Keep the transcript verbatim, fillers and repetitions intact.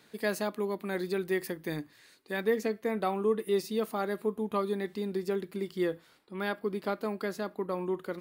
कैसे आप लोग अपना रिजल्ट देख सकते हैं। तो यहाँ देख सकते हैं डाउनलोड ए C F R F O two thousand eighteen result click किया। तो मैं आपको दिखाता हूँ कैसे आपको डाउनलोड करना